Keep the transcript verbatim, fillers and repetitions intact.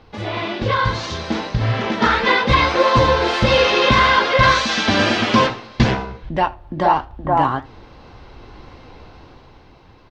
Da, da, da.